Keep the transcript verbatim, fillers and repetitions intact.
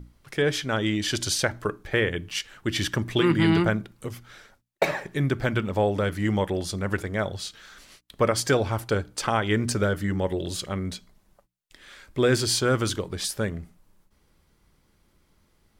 that is, it's just a separate page which is completely mm-hmm. independent of independent of all their view models and everything else. But I still have to tie into their view models, and Blazor Server's got this thing